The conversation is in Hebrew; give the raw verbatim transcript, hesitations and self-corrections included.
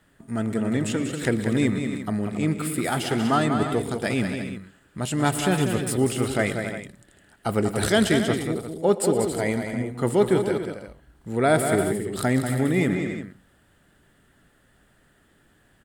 מנגנונים של חלבונים המונעים קפיאה של מים בתוך התאים, מה שמאפשר היווצרות של חיים. אבל ייתכן שיתפתחו עוד צורות חיים מורכבות יותר, ואולי אפילו חיים תבוניים.